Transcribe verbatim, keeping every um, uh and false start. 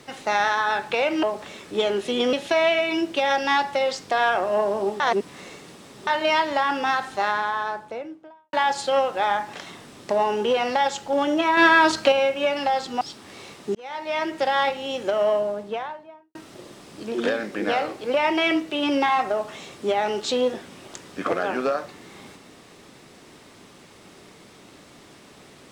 Y encima dicen que han atestado. Dale a la maza, templa la soga, pon bien las cuñas, que bien las mozas. Ya le han traído, ya le han, le han empinado, ya, le han empinado y han sido. ¿Y con ayuda?